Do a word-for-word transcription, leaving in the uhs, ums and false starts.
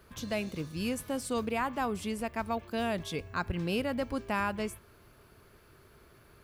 da entrevista sobre Adalgisa Cavalcante, a primeira deputada